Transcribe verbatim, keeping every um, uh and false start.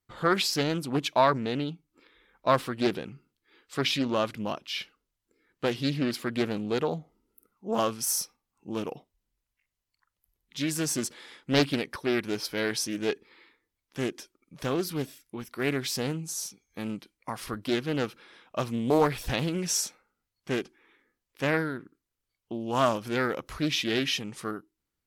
her sins, which are many, are forgiven, for she loved much. But he who is forgiven little loves little. Jesus is making it clear to this Pharisee that that those with, with greater sins and are forgiven of, of more things, that their love, their appreciation for